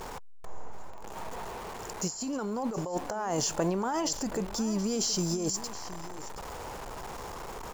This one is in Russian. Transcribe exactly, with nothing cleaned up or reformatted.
Ты сильно много болтаешь, понимаешь ты, какие вещи есть?